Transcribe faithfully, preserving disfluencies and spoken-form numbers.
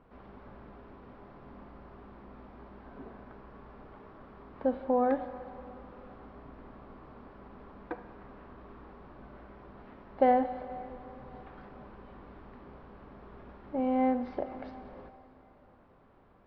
the fourth, fifth, and sixth.